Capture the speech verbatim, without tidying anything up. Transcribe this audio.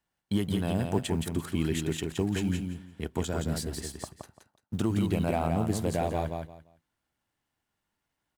Jediné, po čem v tu chvíli Štoček touží, je pořádně se vyspat. Druhý den ráno vyzvedává